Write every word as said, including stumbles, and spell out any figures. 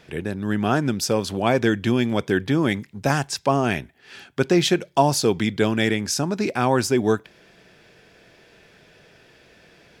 and remind themselves why they're doing what they're doing, that's fine. But they should also be donating some of the hours they worked